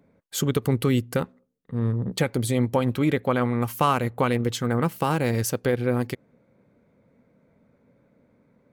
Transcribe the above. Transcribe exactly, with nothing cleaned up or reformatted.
subito punto it. Mm, certo, bisogna un po' intuire qual è un affare e quale invece non è un affare, e saper anche